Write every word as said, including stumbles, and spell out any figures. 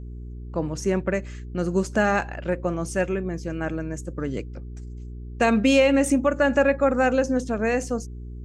como siempre, nos gusta reconocerlo y mencionarlo en este proyecto. También es importante recordarles nuestras redes sociales.